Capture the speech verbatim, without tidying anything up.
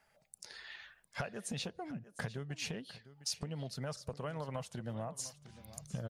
Haideți să începem, ca de obicei. Spunem mulțumesc patronilor noștri minunați